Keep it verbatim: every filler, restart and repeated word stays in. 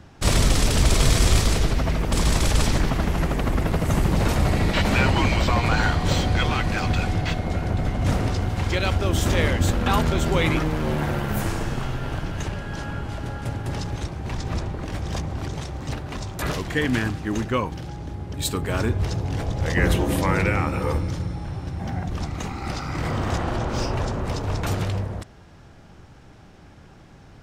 That one was on the house. Good luck, Delta. Get up those stairs. Alpha's waiting. Okay, man. Here we go. You still got it? I guess we'll find out, huh?